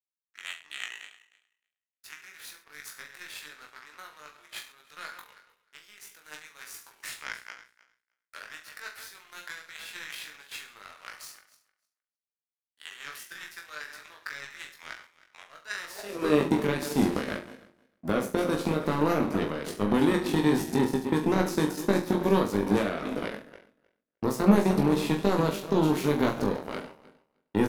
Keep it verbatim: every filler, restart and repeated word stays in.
Теперь все происходящее напоминало обычную драку, и ей становилось скучно. А ведь как все многообещающе начиналось. Ее встретила одинокая ведьма, молодая, сильная и красивая. Достаточно талантливая, чтобы лет через десять-пятнадцать стать угрозой для Андры. Но сама ведьма считала, что уже готова.